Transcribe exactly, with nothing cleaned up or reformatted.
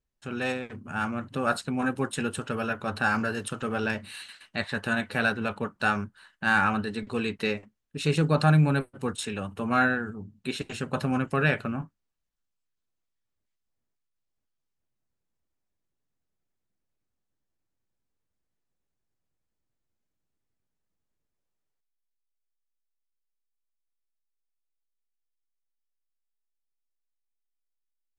আসলে আমার তো আজকে মনে পড়ছিল ছোটবেলার কথা, আমরা যে ছোটবেলায় একসাথে অনেক খেলাধুলা করতাম আহ, আমাদের যে গলিতে। তো সেই সব কথা অনেক মনে পড়ছিল। তোমার কি সেই সব কথা মনে পড়ে এখনো?